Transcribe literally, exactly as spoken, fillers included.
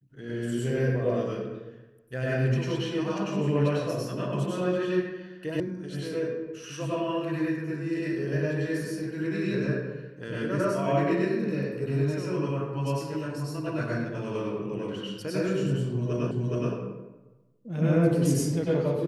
Eee, düzene vardı. Yani birçok şeyi daha çok zorlaştı aslında ama bu sadece gençlerin, işte, şu zamanın gerektirdiği eğlence sektörü değil de, eee, biraz ailelerin de geleneksel olarak bu baskıyı yapmasından da kaynaklanıyor ola olabilir. Sen ne düşünüyorsun bu konuda bu konuda? Evet, kesinlikle katılıyorum.